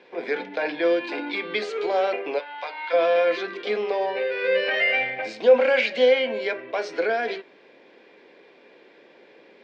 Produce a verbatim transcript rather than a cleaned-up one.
В вертолете и бесплатно покажет кино. С днем рождения поздравить